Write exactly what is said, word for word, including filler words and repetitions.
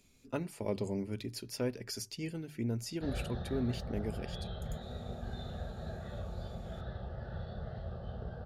Anforderungen wird die zurzeit existierende Finanzierungsstruktur nicht mehr gerecht.